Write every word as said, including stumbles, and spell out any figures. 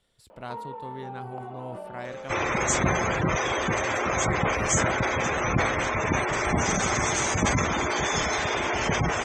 S prácou to vie na hovno, frajerka.